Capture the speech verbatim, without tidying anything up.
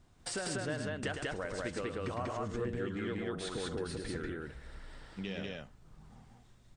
Sends in death, death threats, threats because, because God forbid your leaderboard score disappeared. Yeah. yeah.